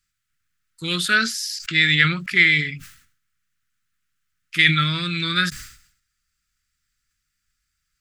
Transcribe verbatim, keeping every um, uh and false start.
cosas que digamos que, que no, no